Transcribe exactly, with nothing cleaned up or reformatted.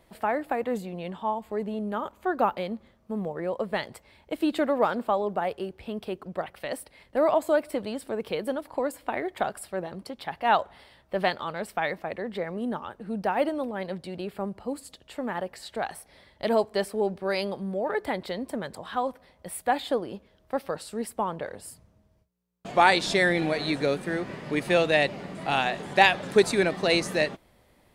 Firefighters Union Hall for the Not Forgotten Memorial event. It featured a run followed by a pancake breakfast. There were also activities for the kids and of course fire trucks for them to check out. The event honors firefighter Jeremy Knott, who died in the line of duty from post-traumatic stress. It hoped this will bring more attention to mental health, especially for first responders. By sharing what you go through, we feel that uh, that puts you in a place that